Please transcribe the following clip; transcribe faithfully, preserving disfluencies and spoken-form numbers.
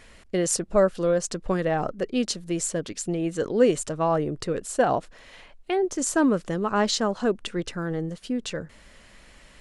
It is superfluous to point out that each of these subjects needs at least a volume to itself, and to some of them I shall hope to return in the future.